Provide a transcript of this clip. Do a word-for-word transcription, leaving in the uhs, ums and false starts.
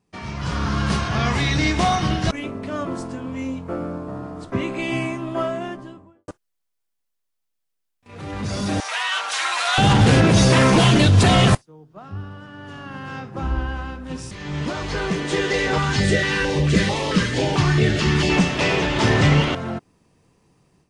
I really want it comes to me, speaking words of so bye bye, miss. Welcome to the hotel.